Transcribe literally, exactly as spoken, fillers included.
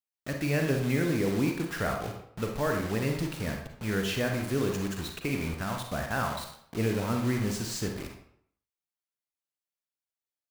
At the end of nearly a week of travel, the party went into camp near a shabby village which was caving house by house into the hungry Mississippi.